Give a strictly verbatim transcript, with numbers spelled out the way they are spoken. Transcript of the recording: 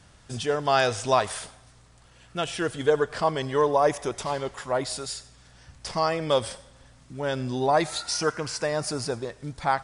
in Jeremiah's life. I'm not sure if you've ever come in your life to a time of crisis, time of when life circumstances have impacted